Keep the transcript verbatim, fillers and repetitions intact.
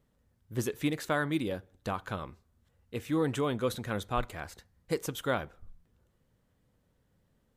Visit phoenix fire media dot com. If you're enjoying Ghost Encounters podcast, hit subscribe.